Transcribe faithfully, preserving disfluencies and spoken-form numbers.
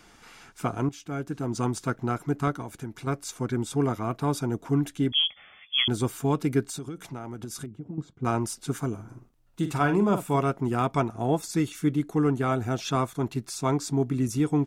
veranstaltet am Samstagnachmittag auf dem Platz vor dem Soler Rathaus eine Kundgebung, eine sofortige Zurücknahme des Regierungsplans zu verlangen. Die Teilnehmer forderten Japan auf, sich für die Kolonialherrschaft und die Zwangsmobilisierung